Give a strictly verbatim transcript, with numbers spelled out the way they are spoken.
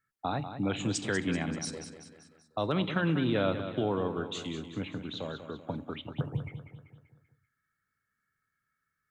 Aye. Motion is carried unanimously. Uh, let me turn the, uh, the floor over to Commissioner Broussard for a point of personal privilege.